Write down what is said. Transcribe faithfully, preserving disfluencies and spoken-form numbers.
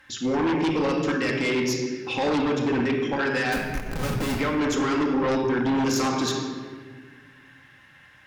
Swarming people up for decades. Hollywood's been a big part of that. But the governments around the world, they're doing this off to